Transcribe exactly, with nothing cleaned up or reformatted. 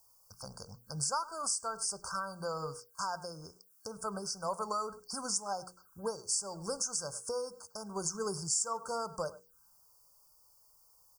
thinking. And Jaco starts to kind of have a information overload. He was like, wait, so Lynch was a fake and was really Hisoka, but